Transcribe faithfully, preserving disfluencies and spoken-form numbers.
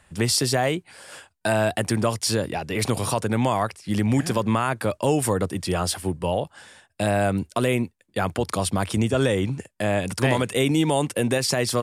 Dat wisten zij. Uh, en toen dachten ze, ja, er is nog een gat in de markt. Jullie moeten wat maken over dat Italiaanse voetbal. Um, alleen, ja, een podcast maak je niet alleen. Uh, dat komt nee. maar met één iemand. En destijds was